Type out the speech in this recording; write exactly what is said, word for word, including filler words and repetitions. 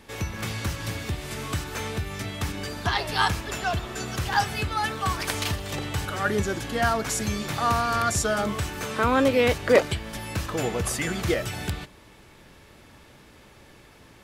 I got the Guardians of the Galaxy blind box! Guardians of the Galaxy, awesome! I want to get Groot. Cool, let's see who you get.